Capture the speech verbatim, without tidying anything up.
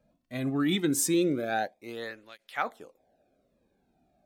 And we're even seeing that in like calculus.